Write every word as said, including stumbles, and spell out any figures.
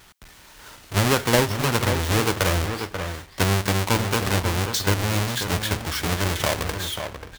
No hi ha clàusula de revisió de preus, tenint en compte els reduïts terminis d'execució de les obres.